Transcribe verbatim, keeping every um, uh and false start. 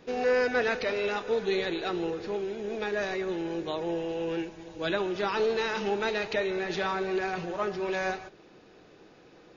إنا ملكا لقضي الأمر ثم لا ينظرون ولو جعلناه ملكا لجعلناه رجلا